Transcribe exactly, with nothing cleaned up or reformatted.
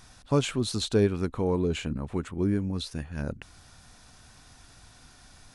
Such was the state of the coalition of which William was the head.